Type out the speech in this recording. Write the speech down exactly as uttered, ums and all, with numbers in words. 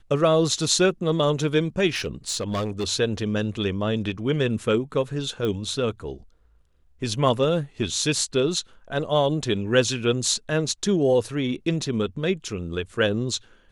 aroused a certain amount of impatience among the sentimentally minded womenfolk of his home circle. His mother, his sisters, an aunt in residence, and two or three intimate matronly friends